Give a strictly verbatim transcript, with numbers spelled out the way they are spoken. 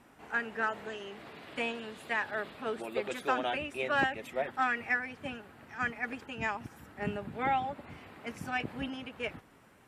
ungodly things that are posted well, just on Facebook, in, right. on everything, on everything else in the world. It's like we need to get